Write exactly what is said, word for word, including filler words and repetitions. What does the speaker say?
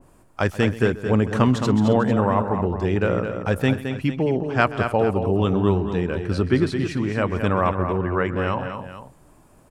I think that when it comes to more interoperable data, I think people have to follow the golden rule of data, because the biggest issue we have with interoperability right now